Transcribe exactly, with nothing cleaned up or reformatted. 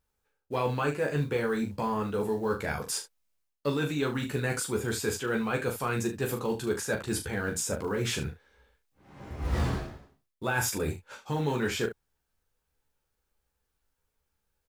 While Micah and Barry bond over workouts, Olivia reconnects with her sister and Micah finds it difficult to accept his parents' separation. Lastly, homeownership